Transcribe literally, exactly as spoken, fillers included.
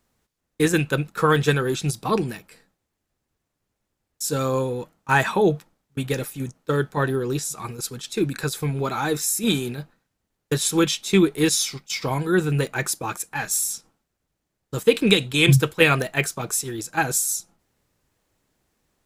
isn't the current generation's bottleneck. So I hope we get a few third-party releases on the Switch too, because from what I've seen, the Switch two is stronger than the Xbox S. So if they can get games to play on the Xbox Series S,